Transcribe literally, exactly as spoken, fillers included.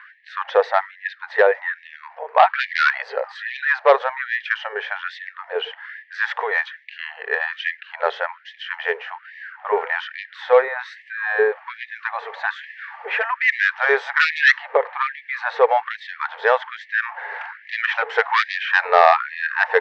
co czasami niespecjalnie pomaga w realizacji. Jest bardzo miły i cieszymy się, że Sandomierz zyskuje dzięki, dzięki naszemu przedsięwzięciu również. Co jest powodem tego sukcesu? My się lubimy, to jest zgrana ekipa, która lubi ze sobą pracować. W związku z tym, myślę, przekłada się na efekt